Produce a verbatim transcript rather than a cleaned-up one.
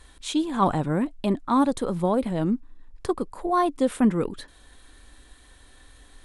She, however, in order to avoid him, took a quite different route.